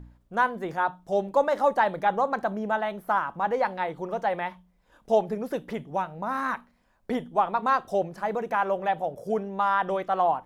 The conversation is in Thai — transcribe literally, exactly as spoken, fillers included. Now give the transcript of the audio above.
นั่นสิครับผมก็ไม่เข้าใจเหมือนกันว่ามันจะมีแมลงสาบมาได้ยังไงคุณเข้าใจไหมผมถึงรู้สึกผิดหวังมากผิดหวังมากๆผมใช้บริการโรงแรมของคุณมาโดยตลอด